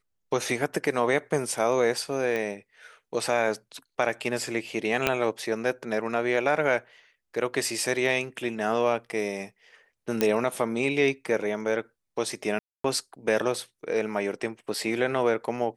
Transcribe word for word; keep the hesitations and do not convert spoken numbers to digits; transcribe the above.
Pues fíjate que no había pensado eso de, o sea, para quienes elegirían la, la opción de tener una vida larga, creo que sí sería inclinado a que tendría una familia y querrían ver, pues si tienen hijos, verlos el mayor tiempo posible, no ver cómo